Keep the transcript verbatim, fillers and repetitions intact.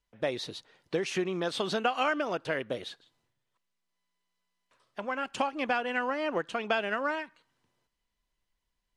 bases. They're shooting missiles into our military bases. And we're not talking about in Iran. We're talking about in Iraq.